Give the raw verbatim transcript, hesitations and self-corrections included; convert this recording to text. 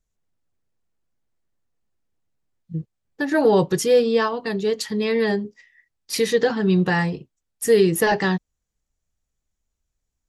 但是我不介意啊，我感觉成年人其实都很明白自己在干。